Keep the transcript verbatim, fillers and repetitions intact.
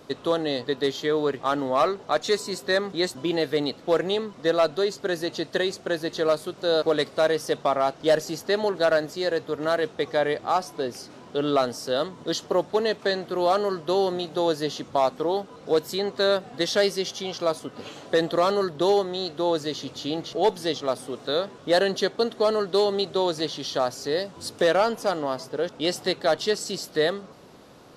de tone de deșeuri anual, acest sistem este binevenit. Pornim de la doisprezece - treisprezece la sută colectare separat, iar sistemul garanție-returnare pe care astăzi îl lansăm își propune pentru anul două mii douăzeci și patru o țintă de șaizeci și cinci la sută, pentru anul două mii douăzeci și cinci optzeci la sută, iar începând cu anul două mii douăzeci și șase, speranța noastră este că acest sistem